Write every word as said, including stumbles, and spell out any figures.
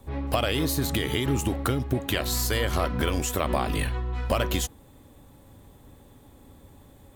Para esses guerreiros do campo que a Serra Grãos trabalha, para que